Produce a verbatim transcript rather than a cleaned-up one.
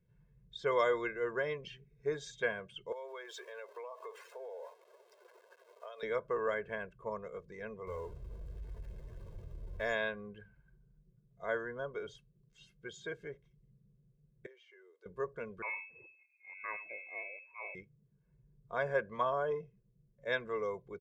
So I would arrange his stamps always in a block of four on the upper right-hand corner of the envelope. And I remember a specific issue, the Brooklyn Bridge. I had my envelope with